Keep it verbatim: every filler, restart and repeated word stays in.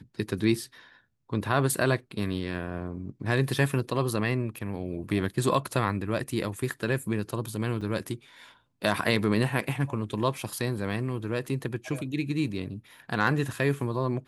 التدريس. كنت حابب أسألك يعني آه، هل أنت شايف إن الطلبة زمان كانوا بيركزوا أكتر عن دلوقتي، أو في اختلاف بين الطلبة زمان ودلوقتي؟ يعني بما إن إحنا إحنا كنا طلاب شخصيا زمان، ودلوقتي أنت بتشوف الجيل الجديد يعني. أنا عندي تخيل في الموضوع ده،